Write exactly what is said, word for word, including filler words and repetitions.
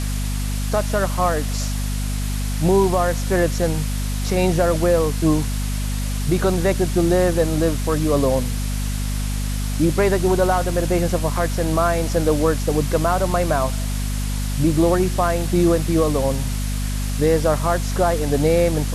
touch our hearts, move our spirits, and change our will to be convicted to live and live for you alone. We pray that you would allow the meditations of our hearts and minds and the words that would come out of my mouth be glorifying to you and to you alone. This is our heart's cry in the name and